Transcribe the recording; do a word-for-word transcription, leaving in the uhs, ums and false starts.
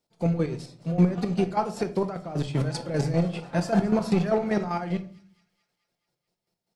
como esse. Um momento em que cada setor da casa estivesse presente, recebendo uma singela homenagem